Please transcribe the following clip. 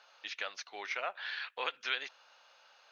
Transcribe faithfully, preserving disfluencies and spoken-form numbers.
nicht ganz koscher. Und wenn ich